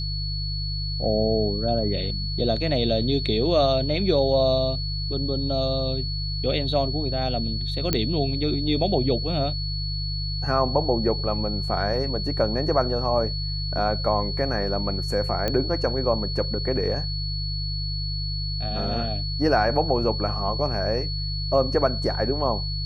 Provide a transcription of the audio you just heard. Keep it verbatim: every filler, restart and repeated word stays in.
Ồ, ra là vậy. Vậy là cái này là như kiểu ờ, ném vô ờ, bên bên ờ, chỗ end zone của người ta là mình sẽ có điểm luôn như như bóng bầu dục á hả? Không, bóng bầu dục là mình phải mình chỉ cần ném trái banh vô thôi. À, còn cái này là mình sẽ phải đứng ở trong cái gôn mình chụp được cái đĩa. Đó. À, Với lại bóng bầu dục là họ có thể ôm trái banh chạy đúng không?